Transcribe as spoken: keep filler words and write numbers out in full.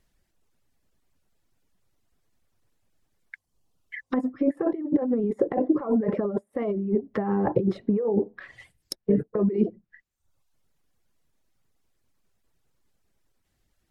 Mas por que você tá perguntando isso? É por causa daquela série da H B O? É sobre.